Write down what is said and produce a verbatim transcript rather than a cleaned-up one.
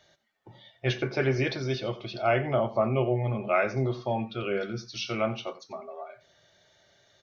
Er spezialisierte sich auf durch eigene auf Wanderungen und Reisen geformte realistische Landschaftsmalerei.